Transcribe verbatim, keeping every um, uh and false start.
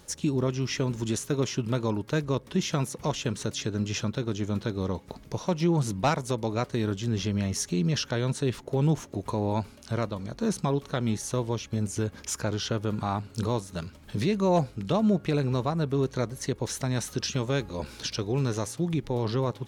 Urodził się dwudziestego siódmego lutego tysiąc osiemset siedemdziesiątego dziewiątego roku. Pochodził z bardzo bogatej rodziny ziemiańskiej mieszkającej w Kłonówku koło Radomia. To jest malutka miejscowość między Skaryszewem a Gozdem. W jego domu pielęgnowane były tradycje powstania styczniowego. Szczególne zasługi położyła tutaj